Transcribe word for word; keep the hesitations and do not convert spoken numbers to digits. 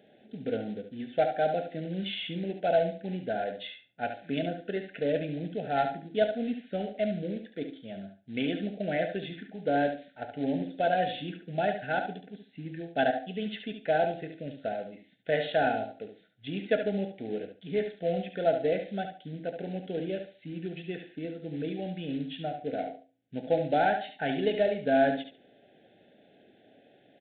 muito branda. E isso acaba sendo um estímulo para a impunidade. As penas prescrevem muito rápido e a punição é muito pequena. Mesmo com essas dificuldades, atuamos para agir o mais rápido possível para identificar os responsáveis. Fecha aspas. Disse a promotora, que responde pela décima quinta Promotoria Civil de Defesa do Meio Ambiente Natural. No combate à ilegalidade